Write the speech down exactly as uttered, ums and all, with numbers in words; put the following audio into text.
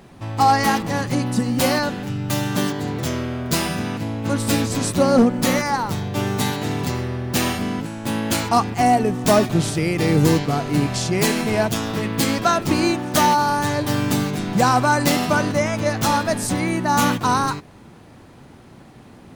Og jeg gad ikke til hjem, måske så stod hun der, og alle folk kunne se det, hun var ikke genert, men det var min fejl. Jeg var lidt for længe om at sige nej.